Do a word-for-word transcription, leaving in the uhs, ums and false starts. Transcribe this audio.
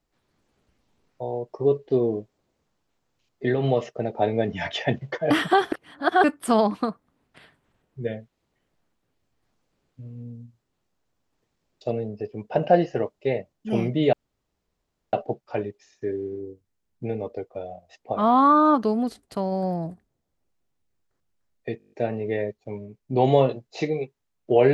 어, 그것도 일론 머스크나 가능한 이야기 아닐까요? 그쵸. 네. 음, 저는 이제 좀 판타지스럽게 네. 좀비 아포칼립스는 어떨까 싶어요. 아, 너무 좋죠. 일단 이게 좀 노멀, 지금 원래